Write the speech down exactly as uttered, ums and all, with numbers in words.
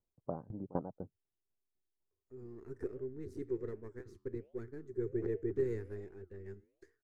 Pak, gimana tuh? Hmm, agak rumit sih, beberapa kasus penipuan kan juga beda-beda ya, kayak ada yang